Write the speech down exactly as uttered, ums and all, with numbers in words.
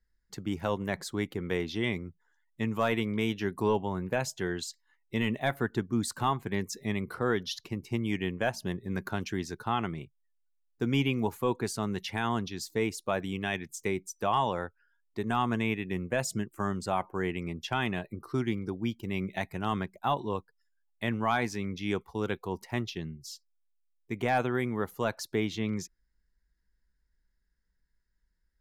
to be held next week in Beijing, inviting major global investors in an effort to boost confidence and encourage continued investment in the country's economy. The meeting will focus on the challenges faced by the United States dollar-denominated investment firms operating in China, including the weakening economic outlook and rising geopolitical tensions. The gathering reflects Beijing's